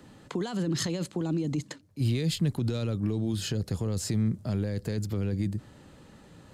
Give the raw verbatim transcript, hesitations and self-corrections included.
פעולה, וזה מחייב פעולה מיידית. יש נקודה על הגלובוס שאת יכול לשים עליה את האצבע ולהגיד,